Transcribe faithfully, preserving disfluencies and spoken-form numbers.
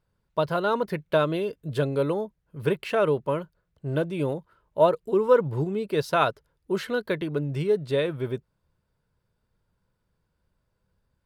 पथानामथिट्टा में जंगलों, वृक्षारोपण, नदियों और उर्वर भूमि के साथ उष्णकटिबंधीय जैव विविध